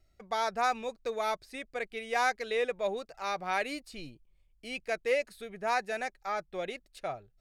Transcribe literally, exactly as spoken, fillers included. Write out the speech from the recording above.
बाधा मुक्त वापसी प्रक्रियाक लेल बहुत आभारी छी। ई कतेक सुविधाजनक आ त्वरित छल।